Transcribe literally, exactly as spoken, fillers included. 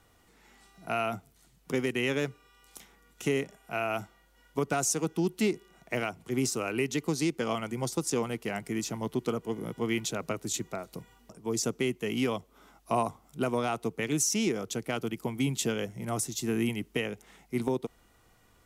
eh, prevedere che eh, votassero tutti. Era previsto dalla legge così, però è una dimostrazione che anche diciamo, tutta la provincia ha partecipato. Voi sapete, io ho lavorato per il sì, ho cercato di convincere i nostri cittadini per il voto.